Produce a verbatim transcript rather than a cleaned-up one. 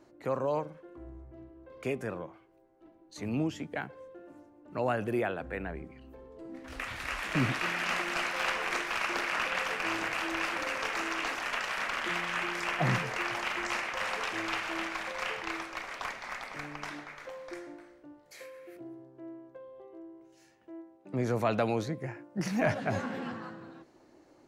Qué horror, qué terror. Sin música no valdría la pena vivir. Me hizo falta música.